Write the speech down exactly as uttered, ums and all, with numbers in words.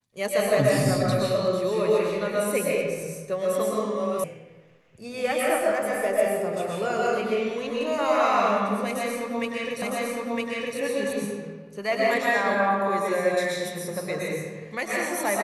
E essa moeda que eu estava te falando de hoje é de novecentos. Então são... E essa, essa peça que eu estava te falando tem muita influência no movimento, movimento impressionista. Você deve imaginar alguma coisa antes na sua cabeça. Mas se você sai